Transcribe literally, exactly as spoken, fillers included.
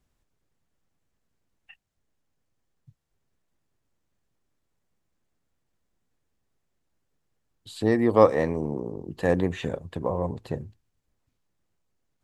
بس هي دي غ... يعني متهيألي مش هتبقى غلط يعني.